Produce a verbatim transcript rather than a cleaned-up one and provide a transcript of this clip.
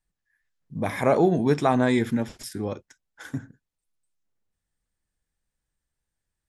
بحرقه وبيطلع ني في نفس الوقت.